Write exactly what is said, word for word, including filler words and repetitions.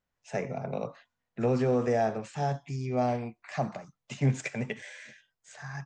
最後あの、路上であの、サーティワン乾杯って言うんですかね。